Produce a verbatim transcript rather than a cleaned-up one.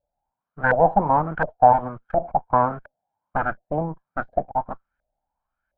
There was a moment of pause and so profound that it seemed the signal of